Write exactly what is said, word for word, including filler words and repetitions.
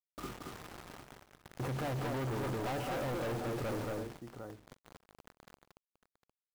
Какая погода в Алтайский край?